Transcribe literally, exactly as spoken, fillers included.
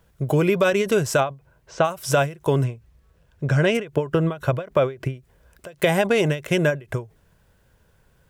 गोलीबारीअ जो हिसाबु साफ़ ज़ाहिरु कोन्हे, घणई रिपोर्टुनि मां ख़बर पवे थी त कंहिं बि इन खे न ॾिठो।